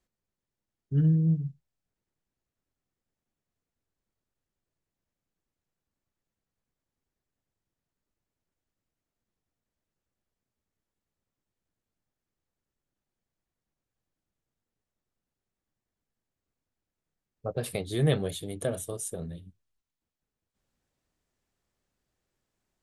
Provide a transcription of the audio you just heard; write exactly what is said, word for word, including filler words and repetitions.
うん。まあ確かにじゅうねんも一緒にいたらそうっすよね。